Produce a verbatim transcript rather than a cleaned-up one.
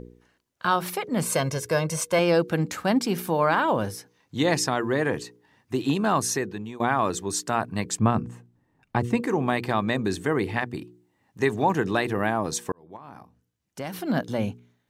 Our fitness centre's going to stay open twenty-four hours. Yes, I read it. The email said the new hours will start next month. I think it'll make our members very happy. They've wanted later hours for a while. Definitely.